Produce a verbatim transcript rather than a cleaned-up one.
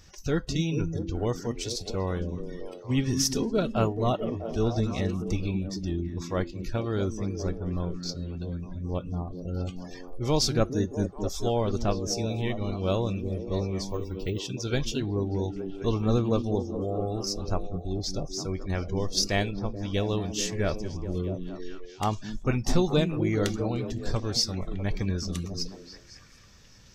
thirteen of the Dwarf Fortress tutorial. We've still got a lot of building and digging to do before I can cover things like remotes and, and, and whatnot. Uh, we've also got the, the, the floor at the top of the ceiling here going well, and we're building these fortifications. Eventually we'll, we'll build another level of walls on top of the blue stuff, so we can have dwarfs stand on top of the yellow and shoot out through the blue. Um, but until then, we are going to cover some mechanisms.